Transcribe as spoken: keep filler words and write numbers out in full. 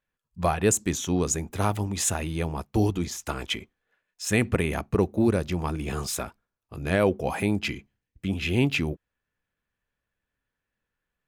Várias pessoas entravam e saíam a todo instante, sempre à procura de uma aliança, anel, corrente, pingente ou